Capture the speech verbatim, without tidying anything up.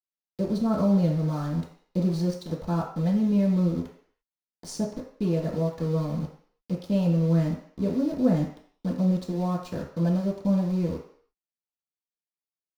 It was not only in her mind. It existed apart from any mere mood, a separate fear that walked alone. It came and went, yet when it went, went only to watch her from another point of view.